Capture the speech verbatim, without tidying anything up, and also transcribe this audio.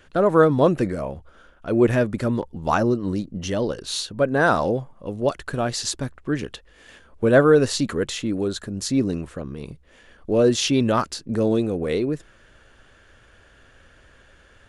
Not over a month ago, I would have become violently jealous. But now, of what could I suspect Bridget? Whatever the secret she was concealing from me, was she not going away with